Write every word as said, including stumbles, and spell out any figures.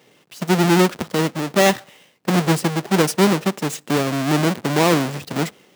Puis c'était des moments que je partageais avec mon père. Comme il bossait beaucoup la semaine, en fait, c'était un moment pour moi où justement je